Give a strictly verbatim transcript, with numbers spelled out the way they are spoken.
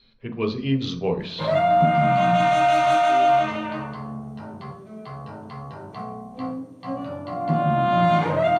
It was Eve's voice.